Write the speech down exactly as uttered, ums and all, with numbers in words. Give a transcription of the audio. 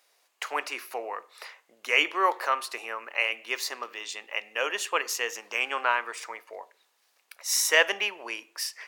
twenty-four, Gabriel comes to him and gives him a vision. And notice what it says in Daniel nine, verse twenty-four. seventy weeks